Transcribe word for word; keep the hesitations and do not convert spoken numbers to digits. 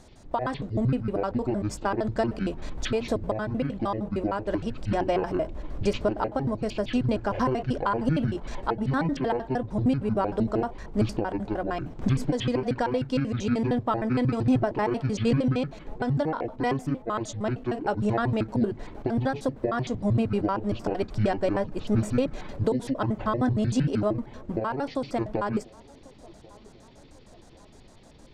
पांच भूमि विवादों का निस्तारण करके छह सौ बानवे गाँव विवाद रहित किया गया है, जिस पर अपर मुख्य सचिव ने कहा है कि आगे भी अभियान चलाकर भूमि विवादों का निस्तारण करवाएं। जिस पर जिलाधिकारी के विजेंद्र पांडे ने उन्हें बताया कि जिले में पंद्रह अप्रैल से पाँच मई तक अभियान में कुल पंद्रह सौ पाँच भूमि विवाद निस्तारित किया गया। इसमें से दो सौ अंठावन निजी एवं बारह सौ सैंतालीस